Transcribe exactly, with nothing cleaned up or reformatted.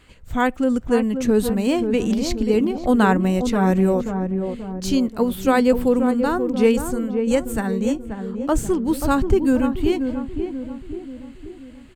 farklılıklarını çözmeye ve ilişkilerini onarmaya çağırıyor. Çin Avustralya Forumu'ndan Jason Yatsenli asıl bu sahte görüntüye